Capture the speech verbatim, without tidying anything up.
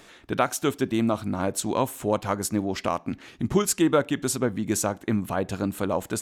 Der DAX dürfte demnach nahezu auf Vortagesniveau starten. Impulsgeber gibt es aber wie gesagt im weiteren Verlauf des